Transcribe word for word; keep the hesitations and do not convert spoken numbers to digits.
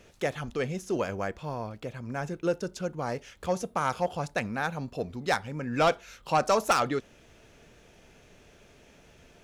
แกทำตัวเองให้สวยไว้พอแกทำหน้าเลิศเชิดไว้เขาสปาเข้าคอร์สแต่งหน้าทำผมทุกอย่างให้มันเลิศขอเจ้าสาวเดียว